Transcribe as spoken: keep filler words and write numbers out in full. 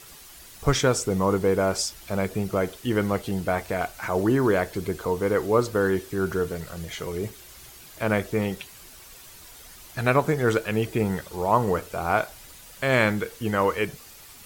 push us, they motivate us. And I think like even looking back at how we reacted to COVID, it was very fear-driven initially. And I think, and I don't think there's anything wrong with that. And, you know, it